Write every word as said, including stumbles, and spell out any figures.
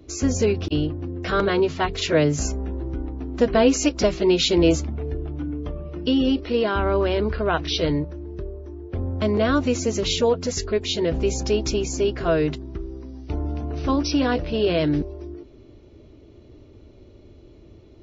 Suzuki car manufacturers. The basic definition is EEPROM corruption. And now this is a short description of this D T C code. Faulty I P M.